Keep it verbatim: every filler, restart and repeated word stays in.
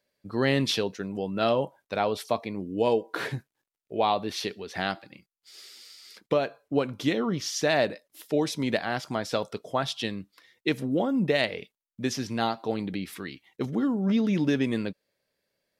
grandchildren will know that I was fucking woke while this shit was happening. But what Gary said forced me to ask myself the question, if one day this is not going to be free, if we're really living in the